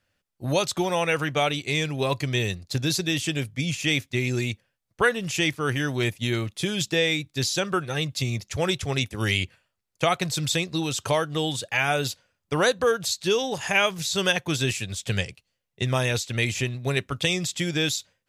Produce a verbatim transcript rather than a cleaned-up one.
What's going on, everybody, and welcome in to this edition of Be Shafe Daily. Brendan Schaefer here with you, Tuesday, December nineteenth, twenty twenty-three, talking some Saint Louis Cardinals as the Redbirds still have some acquisitions to make, in my estimation, when it pertains to this